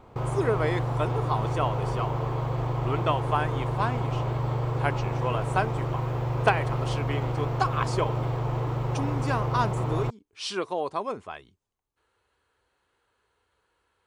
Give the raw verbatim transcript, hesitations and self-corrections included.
自认为很好笑的笑了。轮到翻译翻译时，他只说了三句话，在场的士兵就大笑不已。中将暗自得意。事后他问翻译：“